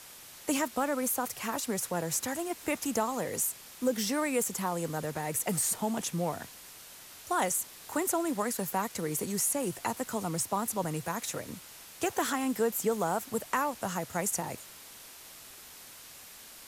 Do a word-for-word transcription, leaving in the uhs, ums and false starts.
They have buttery soft cashmere sweaters starting at fifty dollars, luxurious Italian leather bags, and so much more. Plus, Quince only works with factories that use safe, ethical, and responsible manufacturing. Get the high-end goods you'll love without the high price tag.